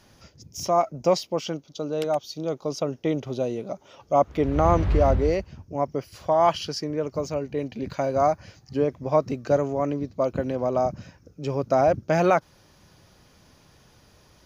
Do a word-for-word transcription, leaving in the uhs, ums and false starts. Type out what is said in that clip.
दस परसेंट पर चल जाएगा, आप सीनियर कंसल्टेंट हो जाइएगा। और आपके नाम के आगे वहाँ पे फास्ट सीनियर कंसल्टेंट लिखाएगा, जो एक बहुत ही गर्वान्वित करने वाला जो होता है पहला